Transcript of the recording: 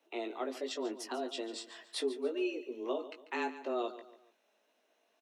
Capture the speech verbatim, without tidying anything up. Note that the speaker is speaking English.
and artificial intelligence to really look at the